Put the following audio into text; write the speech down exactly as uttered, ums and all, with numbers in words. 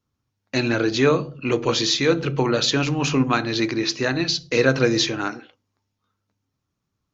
En la regió, l'oposició entre poblacions musulmanes i cristianes era tradicional.